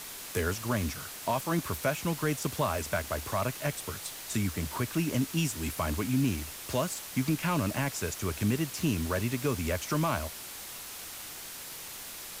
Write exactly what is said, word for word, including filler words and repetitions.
There's Grainger, offering professional-grade supplies backed by product experts so you can quickly and easily find what you need. Plus, you can count on access to a committed team ready to go the extra mile